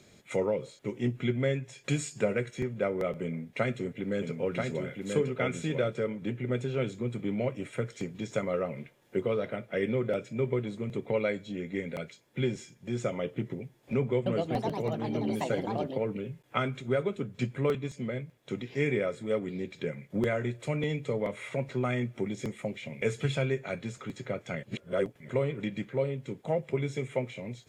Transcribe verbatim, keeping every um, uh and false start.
for us to implement this directive that we have been trying to implement all this while. So you can see that um, the implementation is going to be more effective this time around, because I can I know that nobody is going to call I G again that, please, these are my people. No governor is going to call me, no minister is going to call me. And we are going to deploy these men to the areas where we need them. We are returning to our frontline policing function, especially at this critical time. We are deploying, redeploying to core policing functions